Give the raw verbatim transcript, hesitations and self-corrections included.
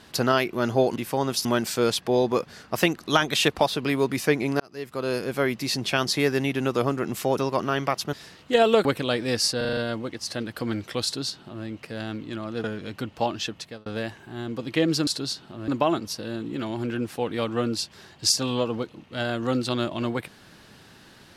tonight when Horton Defoe went first ball, but I think Lancashire possibly will be thinking that they've got a, a very decent chance here. They need another one hundred and four. They've got nine batsmen. Yeah, look, wicket like this, uh, wickets tend to come in clusters. I think um, you know they're a, a good partnership together there. Um, but the game's in clusters. I think the balance, uh, you know, one hundred and forty odd runs is still a lot of uh, runs on a on a wicket.